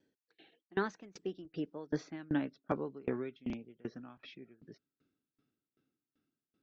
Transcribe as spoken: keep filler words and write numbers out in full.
In Oscan-speaking peoples, the Samnites probably originated as an offshoot of the Semites.